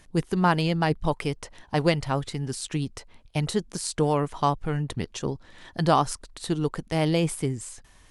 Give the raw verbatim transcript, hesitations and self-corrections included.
With the money in my pocket, I went out in the street, entered the store of Harper and Mitchell, and asked to look at their laces.